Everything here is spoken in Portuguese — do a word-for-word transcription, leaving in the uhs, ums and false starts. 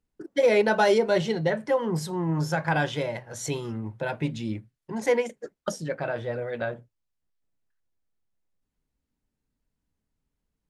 Tem aí na Bahia, imagina, deve ter uns, uns acarajé, assim, pra pedir. Eu não sei nem se eu gosto de acarajé, na verdade.